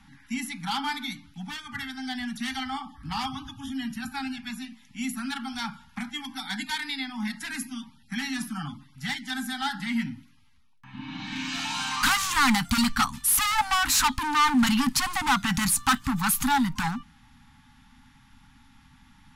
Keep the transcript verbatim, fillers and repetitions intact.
తీసి గ్రామానికి ఉపయోగపడే విధంగా నేను చేయగలను, నా వంతు కృషి నేను చేస్తానని చెప్పేసి ఈ సందర్భంగా ప్రతి ఒక్క అధికారిని నేను హెచ్చరిస్తూ తెలియజేస్తున్నాను. జై జనసేన, జై హింద్. కళ్యాణ తిలకం సిఎంఆర్ షాపింగ్ మాల్ మరియు చందన బ్రదర్స్ పట్టు వస్త్రాలతో